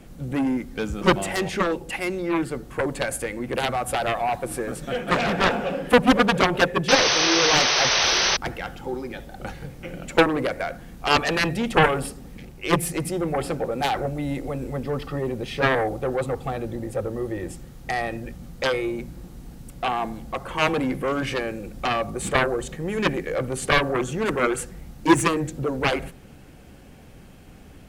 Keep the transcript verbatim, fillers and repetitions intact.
the Business potential model. ten years of protesting we could have outside our offices for, people, for people that don't get the joke. And we were like, I, I, I totally get that. Yeah. Totally get that. Um, and then Detours, it's it's even more simple than that. When we when, when George created the show, there was no plan to do these other movies. And a um, a comedy version of the Star Wars community, of the Star Wars universe, isn't the right